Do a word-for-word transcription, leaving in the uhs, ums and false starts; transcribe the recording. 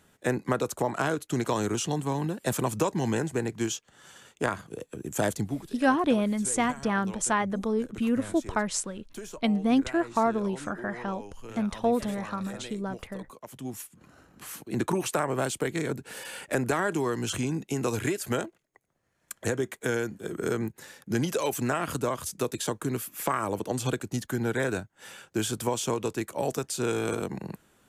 En, maar dat kwam uit toen ik al in Rusland woonde. En vanaf dat moment ben ik dus ja, vijftien boeken. He got in and sat down beside the beautiful Parsley and thanked her heartily for her help and told her how much he loved her. Af en toe in de kroeg staan bij wijze van spreken. En daardoor misschien in dat ritme heb ik uh, uh, er niet over nagedacht dat ik zou kunnen falen. Want anders had ik het niet kunnen redden. Dus het was zo dat ik altijd Uh,